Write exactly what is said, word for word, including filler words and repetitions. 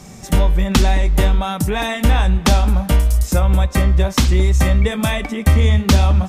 Moving like them are blind and dumb. So much injustice in the mighty kingdom.